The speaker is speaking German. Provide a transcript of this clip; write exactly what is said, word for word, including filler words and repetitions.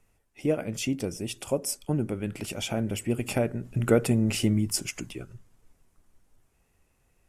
Hier entschied er sich, trotz unüberwindlich erscheinender Schwierigkeiten, in Göttingen Chemie zu studieren.